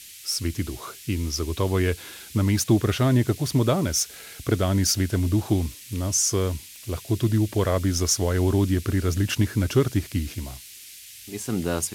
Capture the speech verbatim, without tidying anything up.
Sveti duh. In zagotovo je na mestu vprašanje, kako smo danes predani Svetemu duhu, nas eh, lahko tudi uporabi za svoje orodje pri različnih načrtih, ki jih ima. Mislim, da